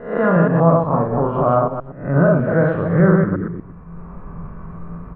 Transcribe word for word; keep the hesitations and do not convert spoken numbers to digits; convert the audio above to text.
And it lost my horse out, and let me dress for hair for you.